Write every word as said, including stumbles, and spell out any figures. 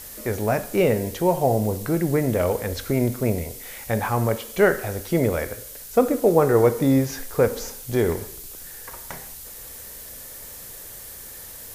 is let into a home with good window and screen cleaning, and how much dirt has accumulated. Some people wonder what these clips do.